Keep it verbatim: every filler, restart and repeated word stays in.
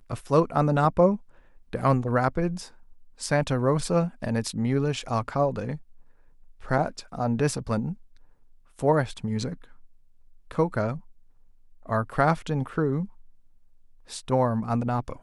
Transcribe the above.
afloat on the Napo, down the rapids, Santa Rosa and its mulish alcalde, Pratt on discipline, forest music, Coca, our craft and crew, storm on the Napo.